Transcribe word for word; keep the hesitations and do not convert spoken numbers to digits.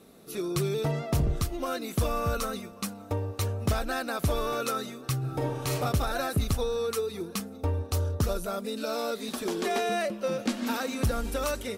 You will. Money fall on you, banana fall on you, paparazzi follow you, cause I'm in love with you. Hey, uh, are you done talking?